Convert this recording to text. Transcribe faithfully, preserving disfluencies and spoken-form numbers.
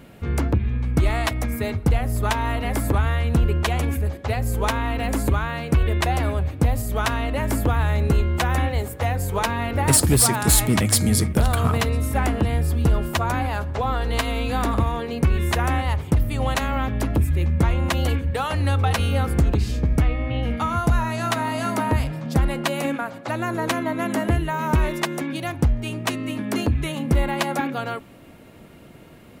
Yeah, said that's why, that's why I need a gangster. That's why, that's why I need a bad one. That's why, that's why I need violence. That's why, that's exclusive why. Exclusive to spinx music dot com. Love in silence, we on fire. Wanting your only desire. If you wanna rock, you can stick by me. Don't nobody else do the shit like me. Oh why, oh why, oh why? Tryna dim my la la la la la la la la lights. You don't think, think, think, think, think that I ever gonna